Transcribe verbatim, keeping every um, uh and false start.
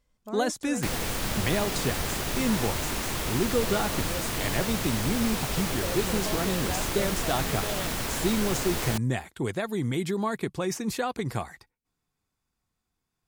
less busy. Mail checks, invoices, legal documents, and everything you need to keep your business running with Stamps dot com. Seamlessly connect with every major marketplace and shopping cart.